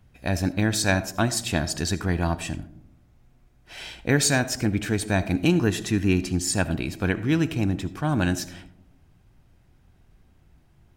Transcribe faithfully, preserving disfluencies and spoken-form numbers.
as an AirSATS ice chest is a great option. AirSATS can be traced back in English to the eighteen seventies, but it really came into prominence